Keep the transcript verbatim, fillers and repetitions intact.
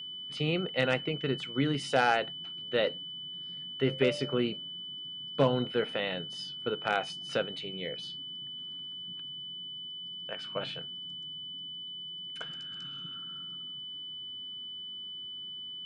team, and I think that it's really sad that they've basically boned their fans for the past seventeen years. Next question.